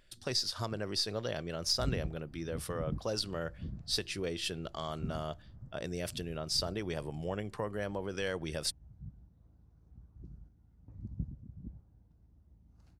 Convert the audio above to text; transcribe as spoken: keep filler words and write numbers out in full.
This place is humming every single day. I mean, on Sunday, I'm going to be there for a klezmer situation on uh, uh, in the afternoon on Sunday. We have a morning program over there. We have